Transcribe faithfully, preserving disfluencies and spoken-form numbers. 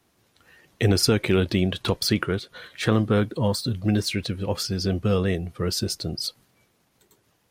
In a circular deemed top secret, Schellenberg asked administrative offices in Berlin for assistance.